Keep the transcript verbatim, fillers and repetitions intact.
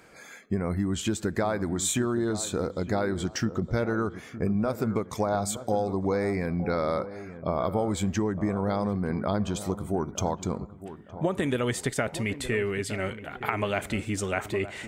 You know, he was just a guy that was serious, a, a guy that was a true competitor, and nothing but class all the way. And uh, uh, I've always enjoyed being around him, and I'm just looking forward to talk to him. One thing that always sticks out to me, too, is, you know, I'm a lefty, he's a lefty.